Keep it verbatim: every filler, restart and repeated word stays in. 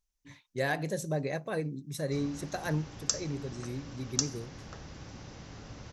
Ya kita sebagai apa bisa diciptaan ciptain gitu di, di game itu.